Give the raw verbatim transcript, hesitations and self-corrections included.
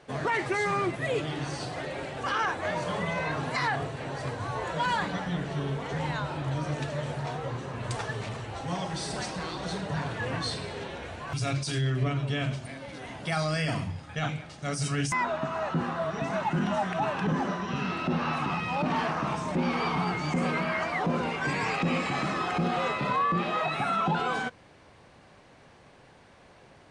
Right two! Three! Five! Seven! One! Well over six thousand pounds. Is that to run again? Galileo. Yeah, that was in recent.